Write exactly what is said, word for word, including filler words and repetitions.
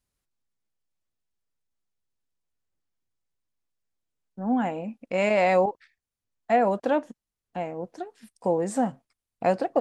Não é. É, é, o- é outra, é outra coisa. É outra coisa.